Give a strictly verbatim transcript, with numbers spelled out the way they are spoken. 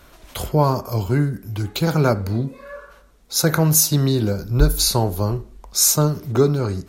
trois rue de Kerlabou, cinquante-six mille neuf cent vingt Saint-Gonnery